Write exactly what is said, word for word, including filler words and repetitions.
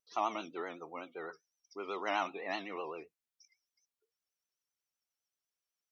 common during the winter with around annually.